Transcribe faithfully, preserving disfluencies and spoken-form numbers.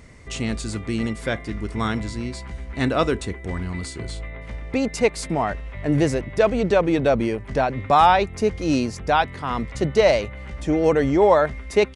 chances of being infected with Lyme disease and other tick-borne illnesses. Be tick smart and visit w w w dot buy tick ease dot com today to order your tick